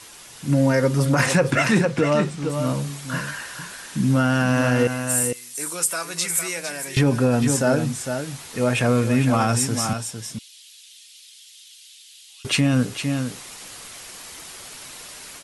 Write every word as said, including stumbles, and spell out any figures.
Não era dos mais habilidosos, não. Mas eu gostava de ver a galera jogando, jogando sabe? Eu achava eu bem achava massa, bem assim. massa assim. Tinha, tinha